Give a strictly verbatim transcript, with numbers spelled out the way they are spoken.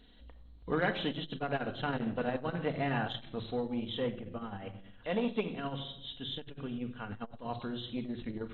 We're actually just about out of time, but I wanted to ask, before we say goodbye, anything else specifically UConn Health offers, either through your